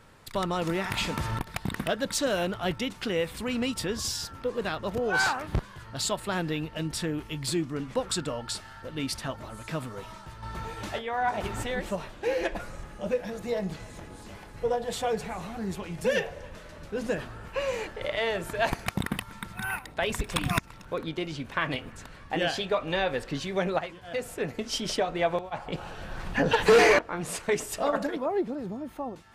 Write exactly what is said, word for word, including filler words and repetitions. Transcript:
by my reaction. At the turn, I did clear three metres, but without the horse. A soft landing and two exuberant boxer dogs at least helped my recovery. Are you alright? Seriously? I think that's the end. But that just shows how hard it is what you do, doesn't it? It is. Basically, what you did is you panicked, and yeah. then she got nervous because you went like yeah. this, and then she shot the other way. I'm so sorry. Oh, don't worry, God, it's my fault.